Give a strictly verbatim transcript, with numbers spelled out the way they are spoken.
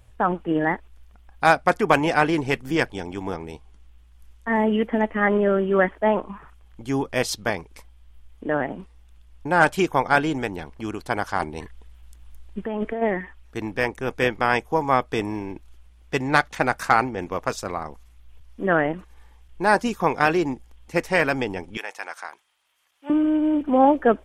สองปีแล้วอ่าปัจจุบันนี้อาลินเฮ็ดเวียกหยังอยู่เมืองนี้อ่าอยู่ธนาคารอยู่ ยู เอส Bank ยู เอส Bank โดยหน้าที่ของอาลินแม่นหยังอยู่ธนาคารนี้แบงเกอร์เป็นแบงเกอร์เป็นหมายความว่าเป็นเป็นนักธนาคารแม่นบ่ภาษาลาวโดยหน้าที่ของอาลินแท้ๆแล้วแม่นหยังอยู่ในธนาคารอืมมองกับ